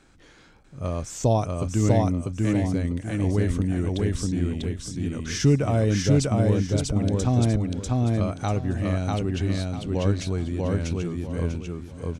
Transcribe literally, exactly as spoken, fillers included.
Uh, thought uh, of doing thought of doing anything, anything away from you, away from you. It takes, you know, should I invest should more I invest more at this point in time, uh, out of your hands, uh, out of your hands, which largely is the largely the advantage of, of